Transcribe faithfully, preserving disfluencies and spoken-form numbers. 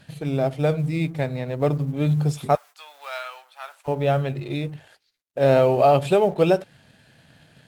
في الافلام دي كان يعني برضو بينقذ حد و- ومش عارف هو بيعمل ايه. آه، وافلامه كلها